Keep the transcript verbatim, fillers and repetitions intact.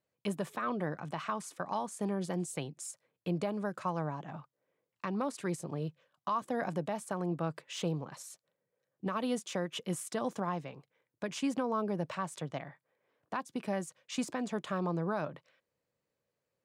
is the founder of the House for All Sinners and Saints in Denver, Colorado, and most recently, author of the best-selling book Shameless. Nadia's church is still thriving, but she's no longer the pastor there. That's because she spends her time on the road,